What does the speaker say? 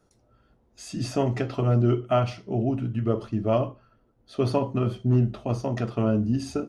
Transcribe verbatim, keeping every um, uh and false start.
six cent quatre-vingt-deux H route du Bas Privas, soixante-neuf mille trois cent quatre-vingt-dix